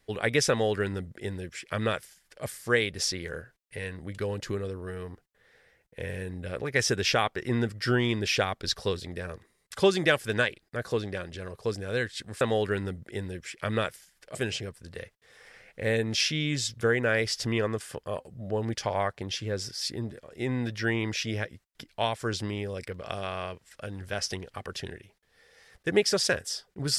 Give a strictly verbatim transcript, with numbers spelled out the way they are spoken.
I guess I'm older in the, in the, I'm not afraid to see her. And we go into another room. And uh, like I said, the shop, in the dream, the shop is closing down. Closing down for the night, not closing down in general, closing down. There, I'm older in the, in the, I'm not finishing up for the day. And she's very nice to me on the uh, when we talk, and she has in in the dream she ha- offers me like a uh, an investing opportunity that makes no sense. It was